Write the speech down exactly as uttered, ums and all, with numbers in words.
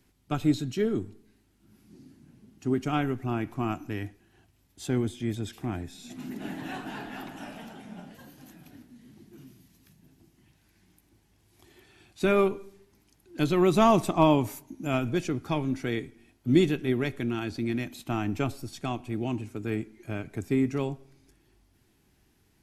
but he's a Jew. To which I replied quietly, so was Jesus Christ. So, as a result of uh, the Bishop of Coventry immediately recognizing in Epstein just the sculptor he wanted for the uh, cathedral,